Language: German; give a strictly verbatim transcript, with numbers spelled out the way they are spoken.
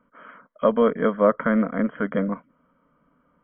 Aber er war kein Einzelgänger.